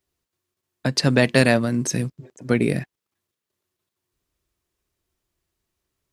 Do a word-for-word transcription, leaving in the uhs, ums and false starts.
अच्छा बेटर है वन से, बढ़िया है।